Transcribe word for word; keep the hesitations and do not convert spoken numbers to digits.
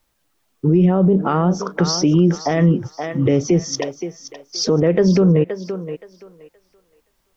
We have been asked to cease and desist, so let us do next.